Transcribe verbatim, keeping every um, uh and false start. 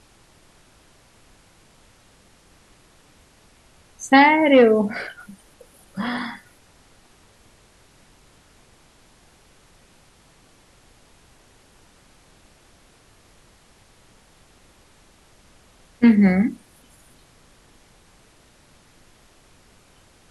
Sério? Uhum.